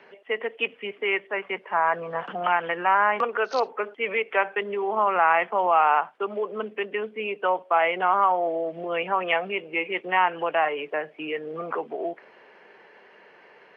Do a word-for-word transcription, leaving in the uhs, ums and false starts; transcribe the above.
เศรษฐกิจพิเศษใส่เศรษฐานี่นะงานหลายๆมันกระทบกับชีวิตการเป็นอยู่เฮาหลายเพราะว่าสมมุติมันเป็นจังซี่ต่อไปเนาะเฮาเมื่อยเฮาหยังเฮ็ดเวียกเฮ็ดงานบ่ได้ก็สิมันก็บ่